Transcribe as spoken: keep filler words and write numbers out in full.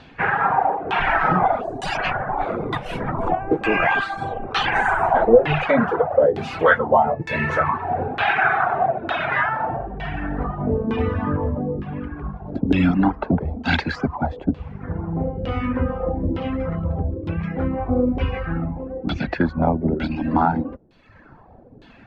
Gordon came to the place where the wild things are. To be or not to be, that is the question. Whether 'tis nobler in the mind